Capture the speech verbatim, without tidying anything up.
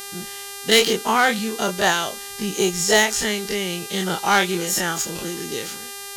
they can argue about the exact same thing and the argument sounds completely different.